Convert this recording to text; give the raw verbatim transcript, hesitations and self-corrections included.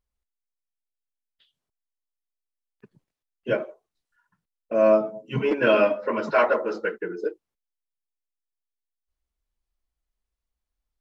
Yeah. Uh, you mean uh, from a startup perspective, is it?